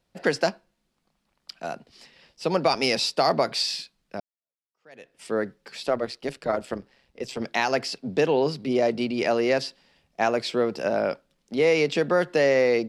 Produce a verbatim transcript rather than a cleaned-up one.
Krista. Uh, someone bought me a Starbucks uh, credit for a Starbucks gift card from, it's from Alex Biddles, B I D D L E S. Alex wrote, uh, yay, it's your birthday.